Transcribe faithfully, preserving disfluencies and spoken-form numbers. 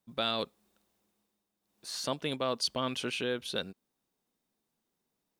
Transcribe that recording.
about something about sponsorships and